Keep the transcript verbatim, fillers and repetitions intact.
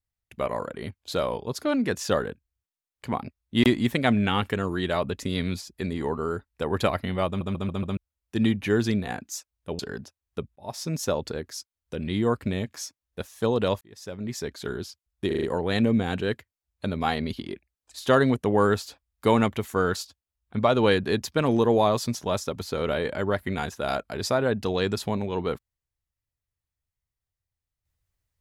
about already. So let's go ahead and get started. Come on. You you think I'm not going to read out the teams in the order that we're talking about them, them, them, them, them? The New Jersey Nets, the Wizards, the Boston Celtics, the New York Knicks, the Philadelphia seventy-sixers, the Orlando Magic, and the Miami Heat. Starting with the worst, going up to first. And by the way, it's been a little while since the last episode. I, I recognize that. I decided I'd delay this one a little bit.